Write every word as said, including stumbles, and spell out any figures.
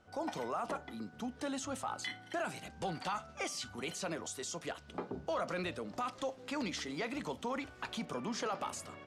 controllata in tutte le sue fasi, per avere bontà e sicurezza nello stesso piatto. Ora prendete un patto che unisce gli agricoltori a chi produce la pasta.